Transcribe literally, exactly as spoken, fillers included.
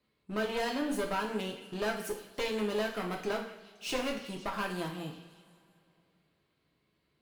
ملیالم زبان میں لفظ تینملا کا مطلب شہد کی پہاڑیاں ہیں۔